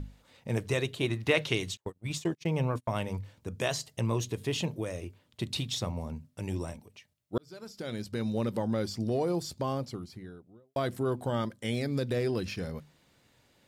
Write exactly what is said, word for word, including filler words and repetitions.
and have dedicated decades toward researching and refining the best and most efficient way to teach someone a new language. Rosetta Stone has been one of our most loyal sponsors here at Real Life, Real Crime and The Daily Show.